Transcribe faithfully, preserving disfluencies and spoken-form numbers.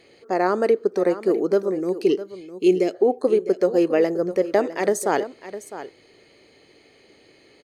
பராமரிப்பு துறைக்கு உதவும் நோக்கில் இந்த ஊக்குவிப்பு தொகை வழங்கும் திட்டம் அரசால் அரசால்